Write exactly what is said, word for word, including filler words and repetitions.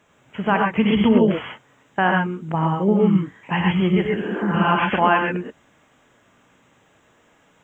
zu sagen, finde ich doof. Ähm, warum? Weiß ich nicht, ist es ein Haarsträuben.